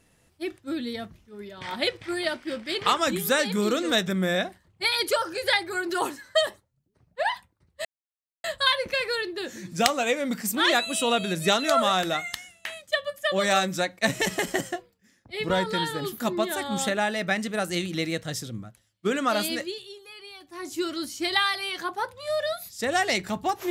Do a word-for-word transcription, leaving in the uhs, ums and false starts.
Hep böyle yapıyor ya. Hep böyle yapıyor. Beni Ama güzel görünmedi mi? He, çok güzel göründü orada. Harika göründü. Canlar evin bir kısmını Ay, yakmış olabiliriz. Yanıyor mu hala? Çabuk çabuk. O yanacak. Burayı temizlemiş. Kapatsak mı şelaleye? Bence biraz evi ileriye taşırım ben. Bölüm arasında... Evi ileriye taşıyoruz. Şelaleyi kapatmıyoruz. Şelaleyi kapatmıyoruz.